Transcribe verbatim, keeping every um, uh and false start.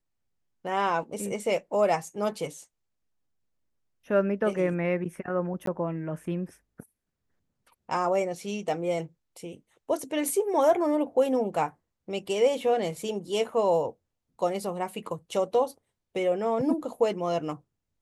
Nada, es, Sí. ese horas, noches. Yo admito que Es- me he viciado mucho con los Sims. ah, bueno, sí, también, sí. Vos, pero el Sim moderno no lo jugué nunca. Me quedé yo en el Sim viejo con esos gráficos chotos, pero no, nunca jugué el moderno.